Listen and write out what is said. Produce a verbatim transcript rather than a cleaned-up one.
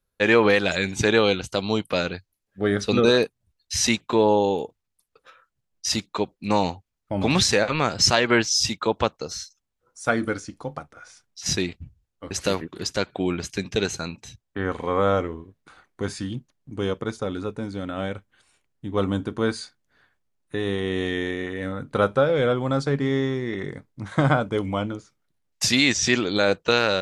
En serio, vela, en serio, vela, está muy padre. Voy a Son explorar. de psico, psico, no, ¿Cómo? ¿cómo se llama? Cyber psicópatas. Cyberpsicópatas. Sí, Ok, está, está cool, está interesante. qué raro. Pues sí, voy a prestarles atención a ver. Igualmente, pues, eh, trata de ver alguna serie de humanos. Sí, sí, la la neta.